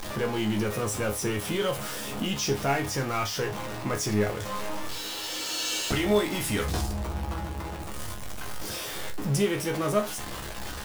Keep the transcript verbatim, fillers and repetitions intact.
прямые видеотрансляции эфиров и читайте наши материалы. Прямой эфир. Девять лет назад